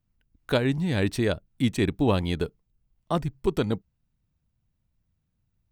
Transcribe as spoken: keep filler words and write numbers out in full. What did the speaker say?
കഴിഞ്ഞയാഴ്ചയാ ഈ ചെരുപ്പ് വാങ്ങിയത്, അത് ഇപ്പൊ തന്നെ